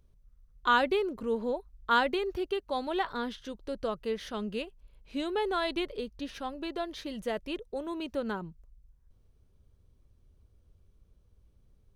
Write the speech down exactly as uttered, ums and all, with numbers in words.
Arden গ্রহ Arden থেকে কমলা আঁশযুক্ত ত্বকের সঙ্গে হিউম্যানয়েডের একটি সংবেদনশীল জাতির অনুমিত নাম।